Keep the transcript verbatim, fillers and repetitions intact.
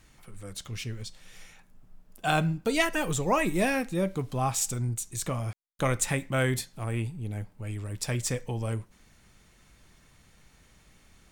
for vertical shooters. Um, but yeah, no, it was all right. Yeah, yeah, good blast, and it's got a got a take mode, that is, you know, where you rotate it. Although